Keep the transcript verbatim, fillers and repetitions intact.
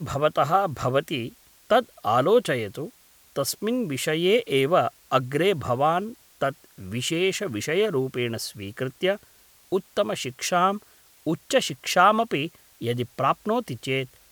भवतः भवति तद् आलोचयतु तस्मिन् विषये एव अग्रे भवान् तत् विशेषविषयरूपेण स्वीकृत्य उत्तमशिक्षाम् उच्चशिक्षामपि यदि प्राप्नोति चेत्